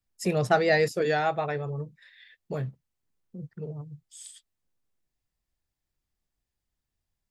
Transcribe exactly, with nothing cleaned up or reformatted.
Si no sabía eso ya, apaga y vámonos. Bueno, continuamos.